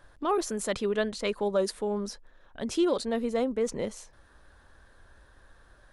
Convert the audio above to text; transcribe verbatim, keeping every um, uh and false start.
Morrison said he would undertake all those forms, and he ought to know his own business.